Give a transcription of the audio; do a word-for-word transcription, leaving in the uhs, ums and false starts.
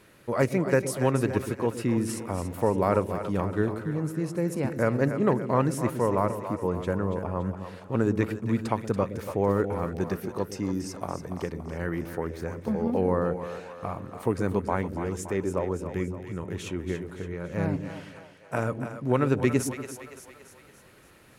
Well, I think that's one of the difficulties um, for a lot of like younger Koreans these days, yeah. um, and you know, honestly, for a lot of people in general. Um, one of the di- we talked about before um, the difficulties um, in getting married, for example, mm-hmm. or um, for example, buying real estate is always a big you know issue here in Korea, and uh, one of the biggest